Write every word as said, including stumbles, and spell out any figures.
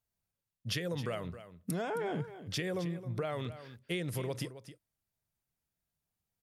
Jaylen Brown. Brown. Ah. Jaylen Brown. Brown. Eén voor wat hij